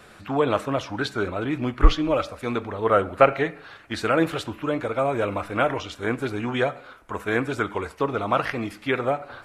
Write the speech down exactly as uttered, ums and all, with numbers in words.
Sitúa en la zona sureste de Madrid, muy próximo a la estación depuradora de Butarque, y será la infraestructura encargada de almacenar los excedentes de lluvia procedentes del colector de la margen izquierda